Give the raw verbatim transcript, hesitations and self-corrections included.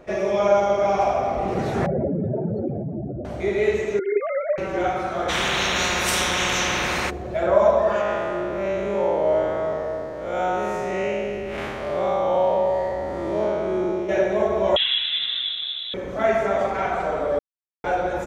It is to at all times when you are listening, oh, Lord, that Lord, Christ our pastor.